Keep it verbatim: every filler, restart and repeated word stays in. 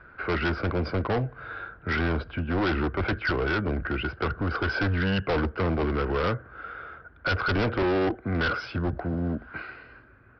Enfin, j'ai cinquante-cinq ans, j'ai un studio et je peux facturer, donc j'espère que vous serez séduits par le timbre de ma voix. À très bientôt, merci beaucoup.